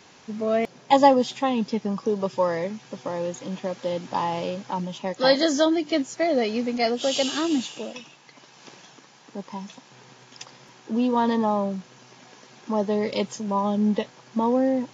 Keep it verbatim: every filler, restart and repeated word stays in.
Boy. As I was trying to conclude before before I was interrupted by Amish haircut. Well, I just don't think it's fair that you think I look like an Amish boy. We're past it. We want to know whether it's lawn mower